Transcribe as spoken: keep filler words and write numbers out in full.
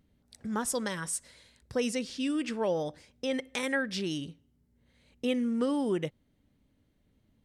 Muscle mass plays a huge role in energy, in mood,